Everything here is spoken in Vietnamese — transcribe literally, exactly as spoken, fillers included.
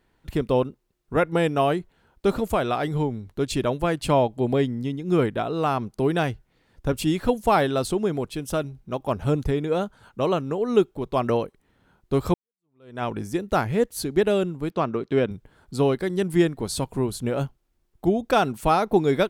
khiêm tốn. Redmayne nói, tôi không phải là anh hùng, tôi chỉ đóng vai trò của mình như những người đã làm tối nay. Thậm chí không phải là số mười một trên sân, nó còn hơn thế nữa, đó là nỗ lực của toàn đội. Tôi không dùng lời nào để diễn tả hết sự biết ơn với toàn đội tuyển, rồi các nhân viên của Socceroos nữa. Cú cản phá của người gác